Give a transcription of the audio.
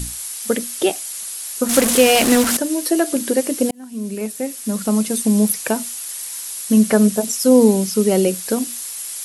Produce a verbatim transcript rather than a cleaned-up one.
¿Por qué? Pues porque me gusta mucho la cultura que tienen los ingleses, me gusta mucho su música, me encanta su, su dialecto